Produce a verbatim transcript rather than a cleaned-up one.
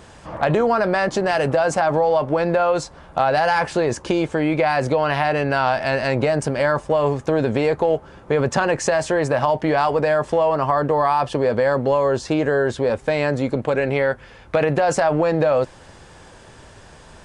I do want to mention that it does have roll-up windows. Uh, that actually is key for you guys going ahead and, uh, and, and getting some airflow through the vehicle. We have a ton of accessories that help you out with airflow and a hard door option. We have air blowers, heaters, we have fans you can put in here, but it does have windows.